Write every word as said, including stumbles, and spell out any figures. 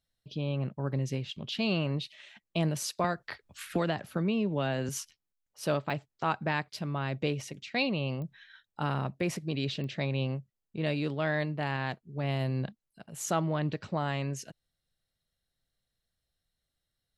and organizational change. And the spark for that for me was, so if I thought back to my basic training, uh, basic mediation training, you know, you learn that when someone declines